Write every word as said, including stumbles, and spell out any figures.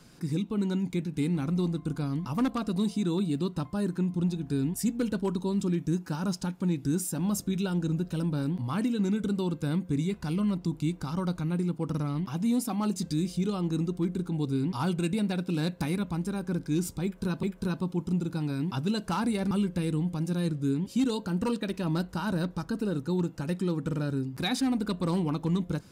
Help பண்ணுங்கன்னு கேட்டுட்டே நடந்து வந்துட்டு இருக்கான். அவனை பார்த்ததும் ஹீரோ ஏதோ தப்பா இருக்குன்னு புரிஞ்சுக்கிட்டு சீட் பெல்ட்டை போட்டுக்கோன்னு சொல்லிட்டு காரை ஸ்டார்ட் பண்ணிட்டு செம்ம ஸ்பீட்ல அங்க இருந்து கிளம்ப மாடியில நின்னுட்டு இருந்த ஒருத்தன் பெரிய கல்லொன்ன தூக்கி காரோட கண்ணாடியில போட்டுறான். அதையும் சமாளிச்சுட்டு ஹீரோ அங்க இருந்து போயிட்டு இருக்கும்போது ஆல்ரெடி அந்த இடத்துல டயரை பஞ்சர் ஆக்கறதுக்கு ஸ்பைக் ட்ராப் ட்ராப்ப போட்டு இருந்திருக்காங்க. அதுல கார் ஏர் நாலு டயரும் பஞ்சர் ஆயிருது. ஹீரோ கண்ட்ரோல் கிடைக்காம காரை பக்கத்துல இருக்க ஒரு கடைக்குள்ள விட்டுறாரு. கிராஷ் ஆனதுக்கு அப்புறம் உனக்கு ஒன்னும்